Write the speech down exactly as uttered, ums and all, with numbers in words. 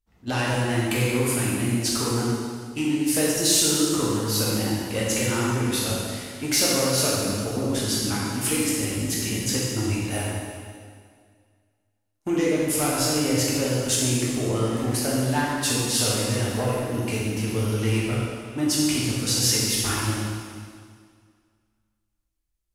Lighteren er en gave fra en af hendes kunder. En af de faste søde kunder, som er ganske harmløs og ikke så voldsomt og beruset som langt de fleste af hendes klientel normalt er. Hun lægger den fra sig i askebadet på sminkebordet og puster en lang tynd søjle af røg ud gennem de røde læber, mens hun kigger på sig selv i spejlet.